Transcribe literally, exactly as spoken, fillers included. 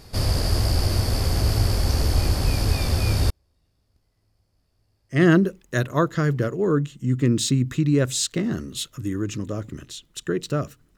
And at archive dot org, you can see P D F scans of the original documents. It's great stuff.